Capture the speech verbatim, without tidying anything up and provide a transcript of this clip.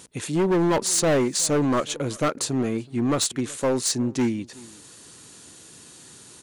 If you will not say so much as that to me, you must be false indeed.